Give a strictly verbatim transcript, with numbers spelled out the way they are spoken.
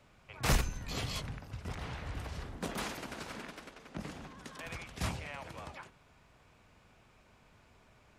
Enemy taking Alpha.